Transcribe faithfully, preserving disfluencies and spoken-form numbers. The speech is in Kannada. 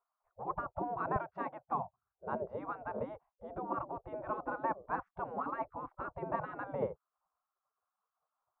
ಊಟ ತುಂಬಾನೇ ರುಚಿಯಾಗಿತ್ತು. ನನ್ನ ಜೀವನದಲ್ಲಿ ಇದುವರೆಗೂ ತಿಂದಿರೋದ್ರಲ್ಲೇ ಬೆಸ್ಟ್ ಮಲೈ ಕೋಫ್ತಾ ತಿಂದೆ ನಾನಲ್ಲಿ.